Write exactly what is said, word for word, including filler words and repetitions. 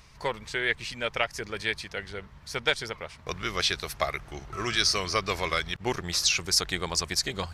popcorn czy jakieś inne atrakcje dla dzieci, także serdecznie zapraszam. Odbywa się to w parku. Ludzie są zadowoleni. Burmistrz Wysokiego Mazowieckiego